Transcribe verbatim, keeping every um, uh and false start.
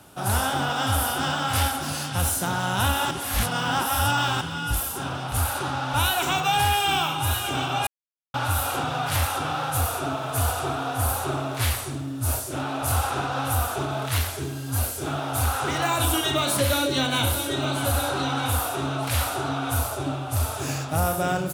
صدا دیانه